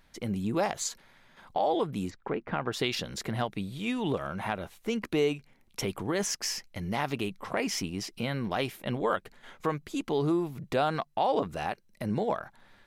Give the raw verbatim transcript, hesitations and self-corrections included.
in the U S. All of these great conversations can help you learn how to think big, take risks, and navigate crises in life and work from people who've done all of that and more.